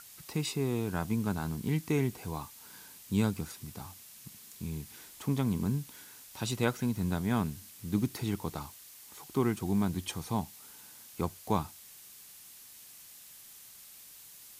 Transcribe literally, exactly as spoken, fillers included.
태시의 라빈과 나눈 일 대일 대화 이야기였습니다. 이 총장님은 다시 대학생이 된다면 느긋해질 거다. 속도를 조금만 늦춰서 옆과